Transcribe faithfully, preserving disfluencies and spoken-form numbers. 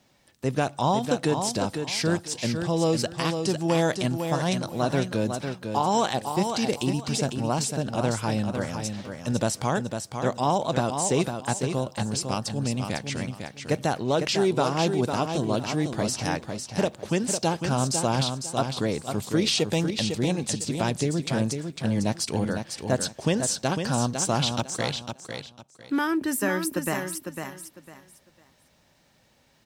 They've got all They've got the good all stuff, the good shirts, stuff, and shirts polos, and polos, activewear, activewear, and fine and leather, goods, leather goods, all at fifty to eighty percent less than other high-end brands. brands. And the best part? The best part they're all they're about all safe, about ethical, safe, and responsible, and responsible manufacturing. manufacturing. Get that luxury, Get that luxury vibe without the luxury price tag. Price tag. Hit up quince.com slash upgrade for free shipping and three hundred sixty-five day returns on your next order. That's quince.com slash upgrade. Mom deserves the best.